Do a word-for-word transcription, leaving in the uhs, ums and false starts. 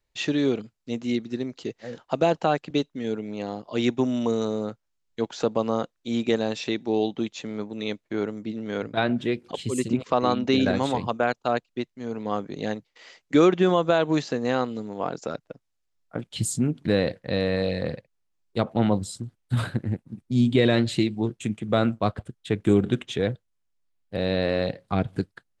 Şaşırıyorum. Ne diyebilirim ki? Evet. Haber takip etmiyorum ya. Ayıbım mı? Yoksa bana iyi gelen şey bu olduğu için mi bunu yapıyorum bilmiyorum. Bence Apolitik kesinlikle falan iyi değilim gelen ama şey. haber takip etmiyorum abi. Yani gördüğüm haber buysa ne anlamı var zaten? Abi kesinlikle eee, yapmamalısın. İyi gelen şey bu. Çünkü ben baktıkça, gördükçe eee, artık